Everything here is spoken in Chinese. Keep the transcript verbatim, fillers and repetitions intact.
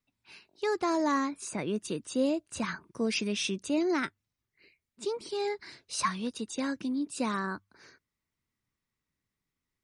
又到了小月姐姐讲故事的时间啦！今天小月姐姐要给你讲